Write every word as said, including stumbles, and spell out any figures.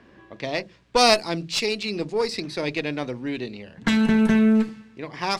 Okay? But I'm changing the voicing so I get another root in here. You don't have